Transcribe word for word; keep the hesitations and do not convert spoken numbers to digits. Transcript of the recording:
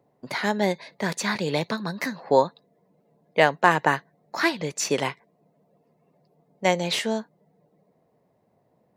他们到家里来帮忙干活，让爸爸快乐起来。奶奶说：